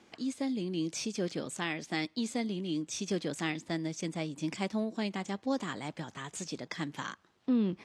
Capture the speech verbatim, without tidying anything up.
一三零零七九九三二三一三零零七九九三二三呢，现在已经开通，欢迎大家拨打来表达自己的看法。嗯，